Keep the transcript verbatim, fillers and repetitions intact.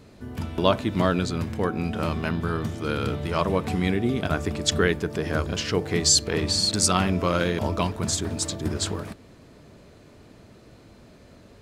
Lockheed Martin is an important uh, member of the, the Ottawa community, and I think it's great that they have a showcase space designed by Algonquin students to do this work.